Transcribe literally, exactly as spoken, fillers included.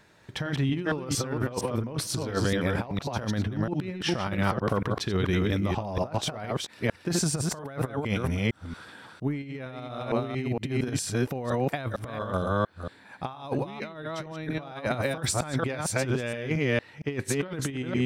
Turn to you to elicit a vote of the most deserving and help determine who will be enshrined for perpetuity in the Hall. That's right. This is a forever game. We, uh, we do this forever. Uh, we are joined by a first-time guest today. It's going to be